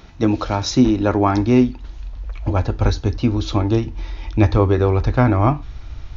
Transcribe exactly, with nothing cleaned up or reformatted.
ديمقراسي لروانجي واتە پرسپێکتیڤ و سۆنگەی نەتەوە بێدەوڵەتەکانەوە